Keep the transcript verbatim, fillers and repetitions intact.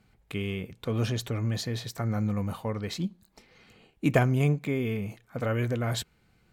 que todos estos meses están dando lo mejor de sí y también que a través de las